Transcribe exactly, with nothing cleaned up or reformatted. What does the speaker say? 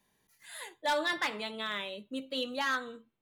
แล้วงานแต่งยังไงมีธีมยัง